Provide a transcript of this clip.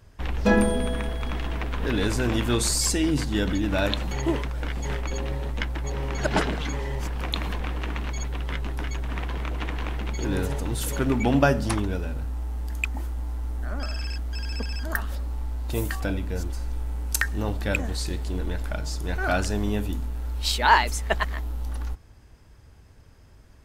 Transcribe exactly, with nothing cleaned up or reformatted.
Beleza, nível seis de habilidade. Beleza, estamos ficando bombadinho, galera. Quem que tá ligando? Não quero você aqui na minha casa. Minha casa é minha vida. Chives.